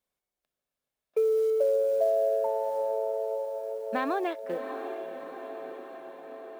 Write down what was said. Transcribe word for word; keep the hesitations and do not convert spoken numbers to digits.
まもなく